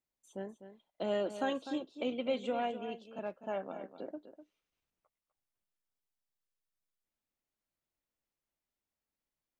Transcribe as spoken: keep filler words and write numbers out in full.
Eee, sanki Ellie ve Joel diye iki karakter vardı.